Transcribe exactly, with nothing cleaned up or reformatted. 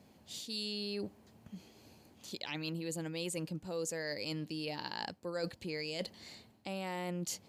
He, he I mean, he was an amazing composer in the uh, Baroque period, and